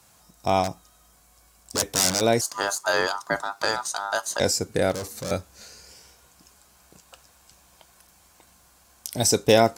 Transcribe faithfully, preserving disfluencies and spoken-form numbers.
Uh, like to analyze. Yes, the important things, and that's it. As a pair of uh, as a pair